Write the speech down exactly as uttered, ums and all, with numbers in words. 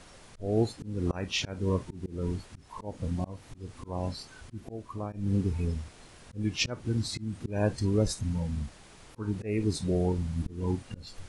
Pause in the light shadow of the willows and crop a mouthful of grass before climbing the hill, and the chaplain seemed glad to rest a moment, for the day was warm and the road dusty.